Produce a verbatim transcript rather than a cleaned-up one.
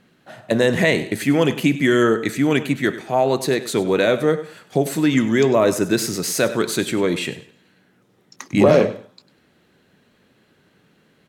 And then, hey, if you want to keep your if you want to keep your politics or whatever, hopefully you realize that this is a separate situation. You right. know?